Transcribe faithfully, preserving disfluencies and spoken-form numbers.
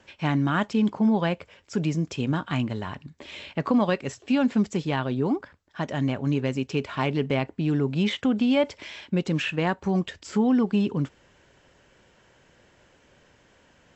Herrn Martin Komorek zu diesem Thema eingeladen. Herr Komorek ist vierundfünfzig Jahre jung, hat an der Universität Heidelberg Biologie studiert, mit dem Schwerpunkt Zoologie und